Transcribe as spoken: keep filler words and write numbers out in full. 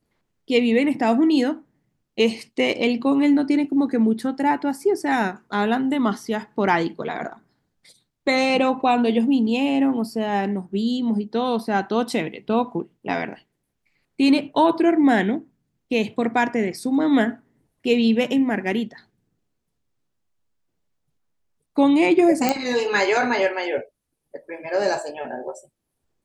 que vive en Estados Unidos, este, él con él no tiene como que mucho trato así, o sea, hablan demasiado esporádico, la verdad. Pero cuando ellos vinieron, o sea, nos vimos y todo, o sea, todo chévere, todo cool, la verdad. Tiene otro hermano que es por parte de su mamá, que vive en Margarita. Con ellos, Ese es el mayor, mayor, mayor. El primero de la señora, algo así.